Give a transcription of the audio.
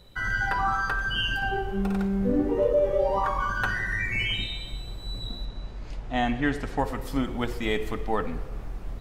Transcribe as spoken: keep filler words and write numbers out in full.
And here's the four-foot flute with the eight-foot Borden.